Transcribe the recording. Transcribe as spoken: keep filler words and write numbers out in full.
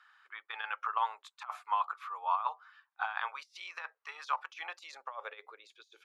We've been in a prolonged tough market for a while, uh, and we see that there's opportunities in private equity specifically